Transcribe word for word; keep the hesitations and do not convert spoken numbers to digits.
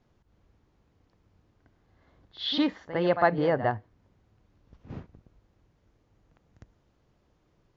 Чистая победа!